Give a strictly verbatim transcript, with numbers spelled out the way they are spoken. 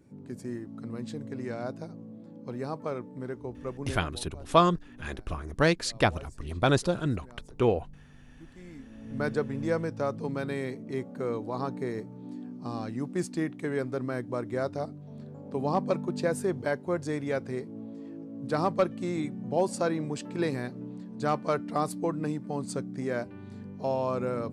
He found a suitable farm and, applying the brakes, gathered up William Bannister and knocked at the door. मैं जब India में था तो मैंने एक वहाँ के यूपी स्टेट के अंदर मैं एक बार गया था, तो वहाँ पर कुछ ऐसे बैकवर्ड्स एरिया थे जहाँ पर कि बहुत सारी मुश्किलें हैं, जहाँ पर ट्रांसपोर्ट नहीं पहुँच सकती है और